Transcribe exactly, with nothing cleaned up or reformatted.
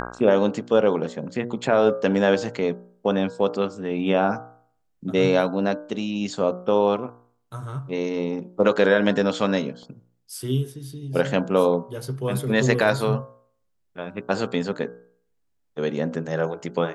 Sí, algún tipo de regulación. Sí, he escuchado también a veces que ponen fotos de I A de Ajá, alguna actriz o actor, ajá. eh, pero que realmente no son ellos. Sí, sí, sí, Por sí. ejemplo, Ya se puede en, hacer en ese todo con eso. caso, en ese caso pienso que deberían tener algún tipo de